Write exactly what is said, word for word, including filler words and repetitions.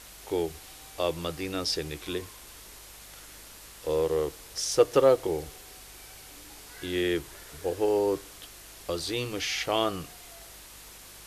को आप मदीना से निकले और सत्रह को ये बहुत अजीम शान